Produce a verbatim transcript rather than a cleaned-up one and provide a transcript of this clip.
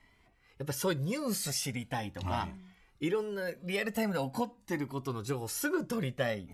やっぱそういうニュース知りたいとか、はい、いろんなリアルタイムで起こってることの情報をすぐ取りたい